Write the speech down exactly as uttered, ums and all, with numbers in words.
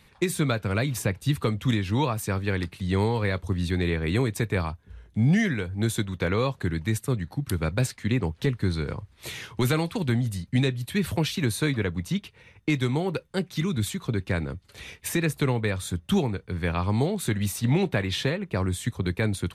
Et ce matin-là, il s'active comme tous les jours à servir les clients, réapprovisionner les rayons, et cetera. Nul ne se doute alors que le destin du couple va basculer dans quelques heures. Aux alentours de midi, une habituée franchit le seuil de la boutique et demande un kilo de sucre de canne. Céleste Lambert se tourne vers Armand, celui-ci monte à l'échelle car le sucre de canne se trouve